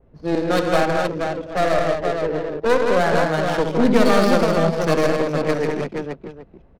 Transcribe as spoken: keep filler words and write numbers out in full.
Nagy vár felelhetők, ott olyan mennek, ugyanazok a módszerek, ezek is.